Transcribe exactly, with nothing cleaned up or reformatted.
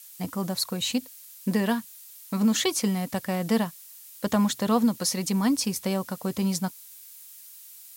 колдовской щит — дыра. Внушительная такая дыра, потому что ровно посреди мантии стоял какой-то незнакомый